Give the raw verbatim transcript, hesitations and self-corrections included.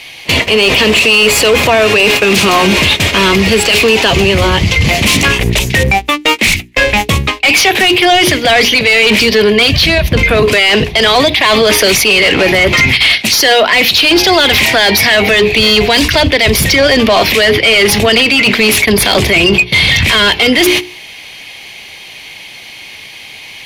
in a country so far away from home um, has definitely taught me a lot. Extracurriculars have largely varied due to the nature of the program and all the travel associated with it. So I've changed a lot of clubs. However, the one club that I'm still involved with is one eighty Degrees Consulting. Uh, and this